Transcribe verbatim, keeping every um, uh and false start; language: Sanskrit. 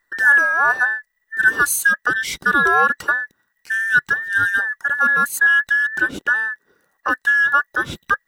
तर्हि गृहस्य परिष्करणार्थं कियत् व्ययं कुर्वन्नस्मीति द्रष्टुम् अतीव कष्टम्।